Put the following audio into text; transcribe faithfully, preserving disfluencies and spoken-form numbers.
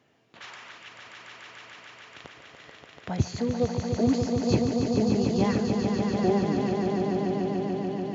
Поселок Усть-Улья.